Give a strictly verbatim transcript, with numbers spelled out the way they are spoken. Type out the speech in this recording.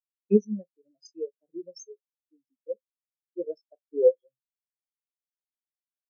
És una afirmació que arriba a ser, fins i tot, irrespectuosa.